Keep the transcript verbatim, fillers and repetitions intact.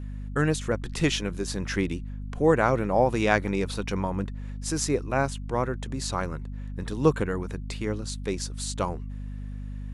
Earnest repetition of this entreaty, poured out in all the agony of such a moment, Sissy at last brought her to be silent, and to look at her with a tearless face of stone.